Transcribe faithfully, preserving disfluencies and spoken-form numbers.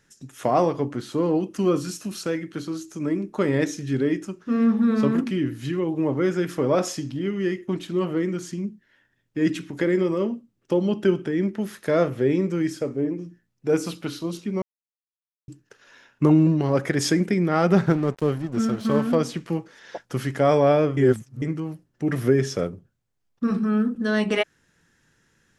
fala com a pessoa, ou tu, às vezes tu segue pessoas que tu nem conhece direito, só Uhum. porque viu alguma vez, aí foi lá, seguiu, e aí continua vendo assim. E aí, tipo, querendo ou não, toma o teu tempo ficar vendo e sabendo dessas pessoas que não, não acrescentem nada na tua vida, sabe? Só faz, Uhum. tipo, tu ficar lá vendo por ver, sabe? Uhum. Não é